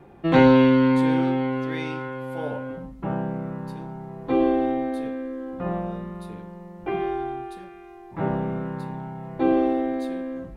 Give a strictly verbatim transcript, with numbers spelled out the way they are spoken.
two, three, four. Two, one, two, one, two, one, two, one, two, one, two.